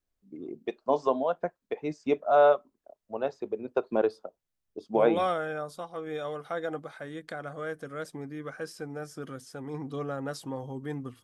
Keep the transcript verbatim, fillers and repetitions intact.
بتنظم وقتك بحيث يبقى مناسب ان انت تمارسها اسبوعيا. والله يا صاحبي، أول حاجة أنا بحييك على هواية الرسم دي. بحس الناس الرسامين دول ناس موهوبين